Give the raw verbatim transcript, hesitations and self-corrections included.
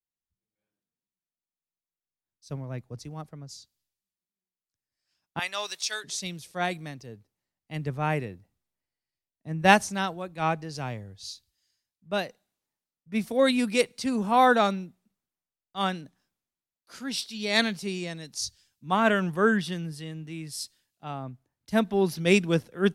Some were like, what's he want from us? I know the church seems fragmented and divided, and that's not what God desires. But before you get too hard on, on Christianity and its modern versions in these um, temples made with earth